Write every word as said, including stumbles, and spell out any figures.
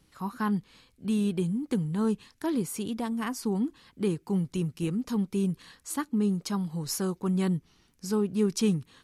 khó khăn, đi đến từng nơi các liệt sĩ đã ngã xuống để cùng tìm kiếm thông tin, xác minh trong hồ sơ quân nhân, rồi điều chỉnh,